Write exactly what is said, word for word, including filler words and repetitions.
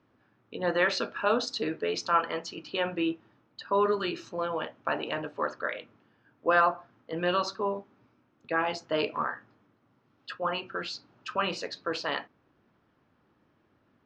You know, they're supposed to, based on N C T M, be totally fluent by the end of fourth grade. Well, in middle school, guys, they aren't. twenty percent, twenty-six percent.